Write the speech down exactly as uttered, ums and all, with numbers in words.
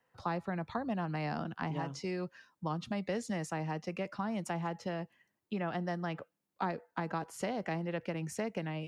apply for an apartment on my own. I yeah. had to launch my business. I had to get clients. I had to, you know, and then like I, I got sick. I ended up getting sick and I,